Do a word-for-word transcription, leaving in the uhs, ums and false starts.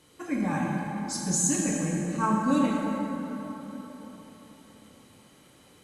Traffic guide, specifically how good it